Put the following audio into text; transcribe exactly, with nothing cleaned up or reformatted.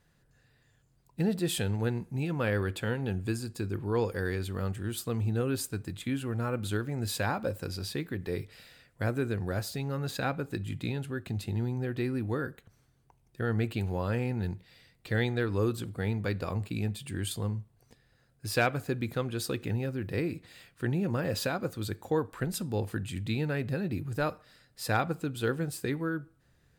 In addition, when Nehemiah returned and visited the rural areas around Jerusalem, he noticed that the Jews were not observing the Sabbath as a sacred day. Rather than resting on the Sabbath, the Judeans were continuing their daily work. They were making wine and carrying their loads of grain by donkey into Jerusalem. The Sabbath had become just like any other day. For Nehemiah, Sabbath was a core principle for Judean identity. Without Sabbath observance, they were